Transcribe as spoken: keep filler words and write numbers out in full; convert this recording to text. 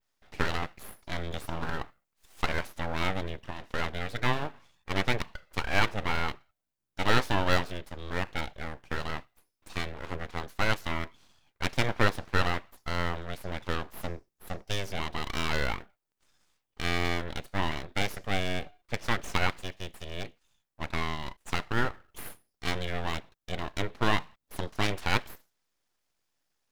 products in just a lot faster way than you could five years ago. And I think to add to that, it also allows you to market your product ten or one hundred times faster. I came across a product um, recently called Synthesia dot I O. And it's brilliant. Basically, picture ChatGPT like a chatbot, and you like, you know, input some plain text,